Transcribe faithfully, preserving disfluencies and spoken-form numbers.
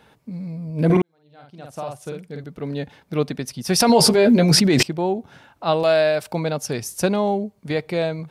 nemluvím ani v nějaký nadsázce, jak by pro mě bylo typický. Což samo o sobě nemusí být chybou, ale v kombinaci s cenou, věkem